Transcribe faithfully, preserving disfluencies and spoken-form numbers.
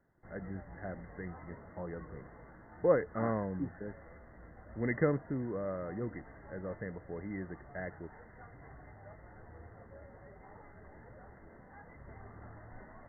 I just have things against all young teams. But um, when it comes to uh, Jokic, as I was saying before, he is an actual